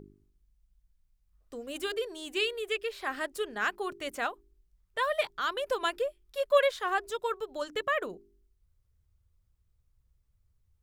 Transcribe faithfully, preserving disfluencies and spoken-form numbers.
তুমি যদি নিজেই নিজেকে সাহায্য না করতে চাও, তাহলে আমি তোমাকে কী করে সাহায্য করব বলতে পারো?